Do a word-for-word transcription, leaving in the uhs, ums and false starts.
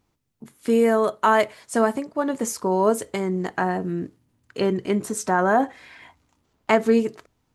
feel I so I think one of the scores in um in Interstellar, every